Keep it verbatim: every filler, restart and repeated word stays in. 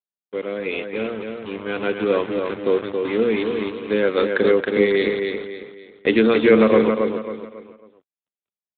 fuera de ella y me han ayudado mucho en todo sentido y de verdad creo que ellos han sido la razón.